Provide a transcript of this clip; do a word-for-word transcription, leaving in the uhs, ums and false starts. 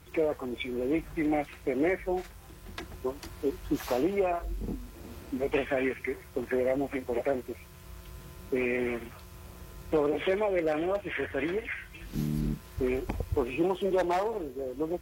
queda condición de víctimas, CEMEFO, ¿no? Fiscalía y otras áreas que consideramos importantes. Eh, sobre el tema de la nueva secretaría, eh, pues hicimos un llamado desde el lunes